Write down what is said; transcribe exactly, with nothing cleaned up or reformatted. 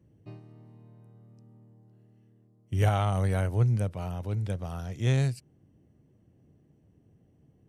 Ja, ja, wunderbar, wunderbar. Ihr